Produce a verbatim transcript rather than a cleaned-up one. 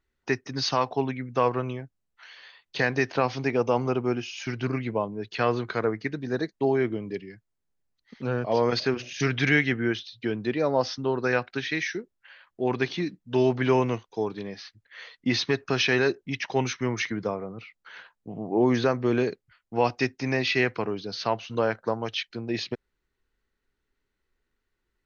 Fethettin'in sağ kolu gibi davranıyor. Kendi etrafındaki adamları böyle sürdürür gibi anlıyor. Kazım Karabekir'i bilerek doğuya gönderiyor. Evet. Ama mesela sürdürüyor gibi gö- gönderiyor ama aslında orada yaptığı şey şu. Oradaki Doğu bloğunu koordine etsin. İsmet Paşa ile hiç konuşmuyormuş gibi davranır. O o yüzden böyle Vahdettin'e şey yapar o yüzden. Samsun'da ayaklanma çıktığında İsmet